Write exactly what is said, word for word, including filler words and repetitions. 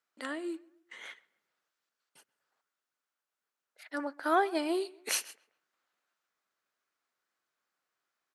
Đấy. Sao mà khó vậy?